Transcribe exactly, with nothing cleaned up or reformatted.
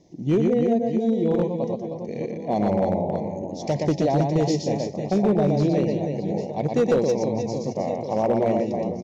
有名な国、ヨーロッパとかって、あの、比較的安定したりして、今後何十年になっても、ある程度その夏とか変わらないみたいな。